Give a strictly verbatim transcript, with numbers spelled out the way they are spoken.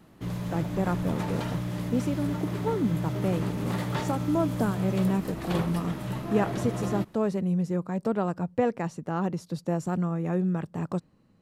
tai terapeutilta, niin siinä on niin monta peiliä. Saat montaa eri näkökulmaa ja sit sä saat toisen ihmisen, joka ei todellakaan pelkää sitä ahdistusta ja sanoo ja ymmärtää, koska